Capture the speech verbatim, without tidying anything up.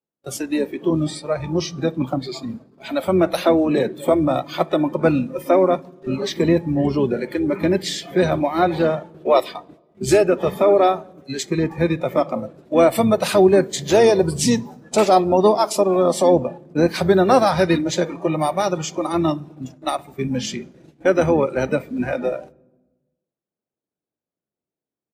السياسية في تونس راهي مش بدات من خمس سنين، احنا فما تحولات، فما حتى من قبل الثورة الإشكاليات موجودة لكن ما كانتش فيها معالجة واضحة. زادت الثورة الإشكاليات هذه تفاقمت، وفما تحولات جاية اللي بتزيد تجعل الموضوع أكثر صعوبة. لذلك حبينا نضع هذه المشاكل كلها مع بعض باش يكون عندنا نعرفوا في المشي. هذا هو الهدف من هذا